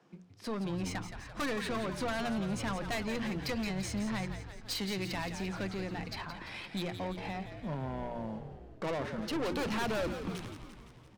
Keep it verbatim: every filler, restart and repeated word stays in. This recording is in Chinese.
做冥想，或者说我做完了冥想，我带着一个很正面的心态吃这个炸鸡喝这个奶茶也 OK。哦，高老师，就我对他的